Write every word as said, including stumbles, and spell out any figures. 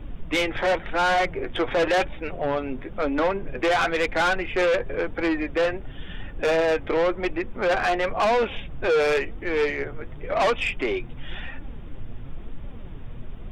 den Vertrag zu verletzen. Und äh, nun der amerikanische äh, Präsident äh, droht mit einem Aus, äh, äh, Ausstieg.